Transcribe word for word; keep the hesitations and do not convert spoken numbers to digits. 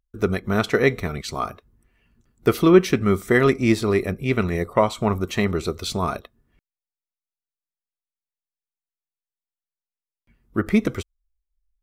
the McMaster egg counting slide. The fluid should move fairly easily and evenly across one of the chambers of the slide. Repeat the